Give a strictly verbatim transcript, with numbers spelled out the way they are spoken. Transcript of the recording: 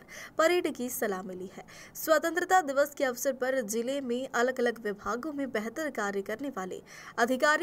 Parade की सलाह मिली है। स्वतंत्रता दिवस के अवसर पर जिले में अलग अलग विभागों में बेहतर कार्य करने वाले अधिकारी